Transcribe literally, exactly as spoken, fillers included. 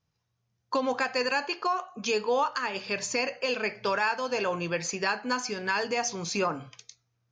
Como catedrático llegó a ejercer el rectorado de la Universidad Nacional de Asunción.